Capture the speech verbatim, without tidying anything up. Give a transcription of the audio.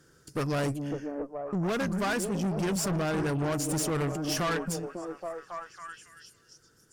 But like, what advice would you give somebody that wants to sort of chart